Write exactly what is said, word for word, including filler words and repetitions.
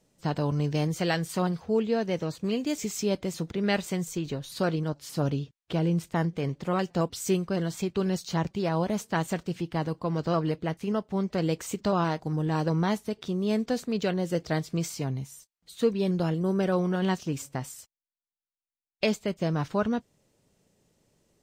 estadounidense lanzó en julio de dos mil diecisiete su primer sencillo Sorry Not Sorry, que al instante entró al top cinco en los iTunes Chart y ahora está certificado como doble platino. El éxito ha acumulado más de quinientos millones de transmisiones, subiendo al número uno en las listas. Este tema forma